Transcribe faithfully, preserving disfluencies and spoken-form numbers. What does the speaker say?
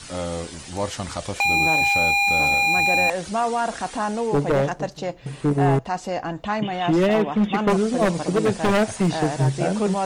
وارشان خطا شده بود که شاید مگر از ما وار خطا نو په خاطر چې تاسو ان ټایم یا او وخت ما راځي کوم